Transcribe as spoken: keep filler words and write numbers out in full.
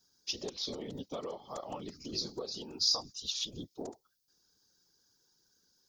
fidèle se réunit alors en l'église voisine Santi Filippo.